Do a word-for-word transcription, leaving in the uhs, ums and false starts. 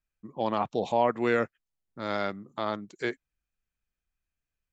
on Apple hardware, um, and it